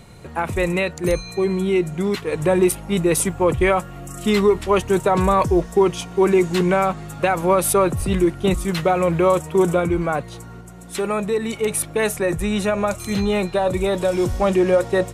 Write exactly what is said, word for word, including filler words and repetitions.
a fait naître les premiers doutes dans l'esprit des supporters qui reprochent notamment au coach Ole Gunnar d'avoir sorti le quintuple Ballon d'Or tôt dans le match. Selon Daily Express, les dirigeants mancuniens garderaient dans le coin de leur tête